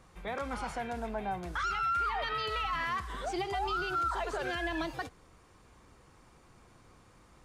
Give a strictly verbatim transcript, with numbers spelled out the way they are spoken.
Pero masasalo naman namin. Sila, sila namili ah! Sila namili. Gusto ko nga naman. Pag